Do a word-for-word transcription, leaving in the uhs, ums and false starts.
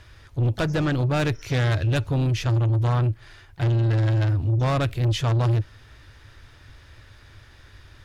ومقدما أبارك لكم شهر رمضان المبارك إن شاء الله.